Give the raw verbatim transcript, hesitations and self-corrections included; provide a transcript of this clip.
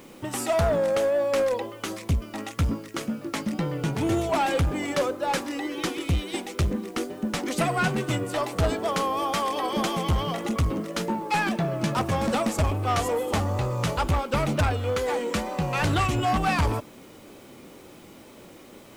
So, who I be your daddy? You shower me with your favor. Hey, I found out somehow. I found out that you. I don't know where I'm.